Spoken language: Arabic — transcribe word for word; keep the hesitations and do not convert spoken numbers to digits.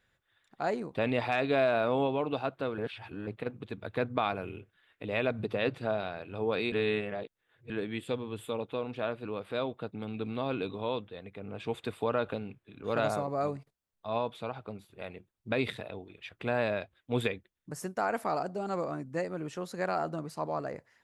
ايوه. تاني حاجة، هو برضو حتى اللي كانت بتبقى كاتبة على ال- العلب بتاعتها اللي هو ايه، اللي بيسبب السرطان ومش عارف الوفاة، وكانت من ضمنها الإجهاض. يعني كان شفت في ورقة، كان حاجه الورقة صعبه قوي. اه بصراحة كان يعني بايخة قوي، شكلها مزعج. بس انت عارف، على قد ما انا ببقى متضايق من اللي بيشربوا سجاير، على قد ما بيصعبوا عليا.